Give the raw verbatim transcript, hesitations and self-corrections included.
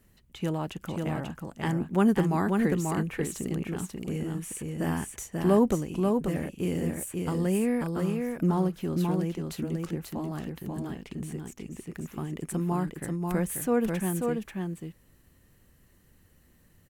geological, geological era. era. And one of the and markers, one of the markers interestingly, interestingly enough, is that, that globally, globally there, is there is a layer, a layer of molecules, molecules related to nuclear fallout in the nineteen sixties that you can find. It's a marker, it's a marker for a sort of, for transi- sort of transit.